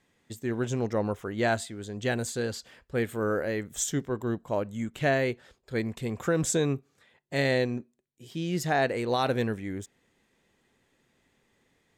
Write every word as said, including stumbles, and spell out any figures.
He's the original drummer for Yes. He was in Genesis, played for a super group called U K, played in King Crimson, and he's had a lot of interviews.